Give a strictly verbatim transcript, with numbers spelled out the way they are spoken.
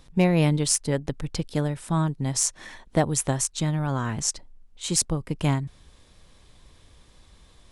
Mary understood the particular fondness that was thus generalized. She spoke again.